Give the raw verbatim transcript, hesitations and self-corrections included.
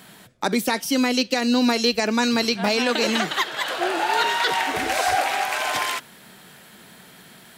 अभी साक्षी मलिक, अन्नू मलिक, अरमान मलिक भाई लोग हैं ना।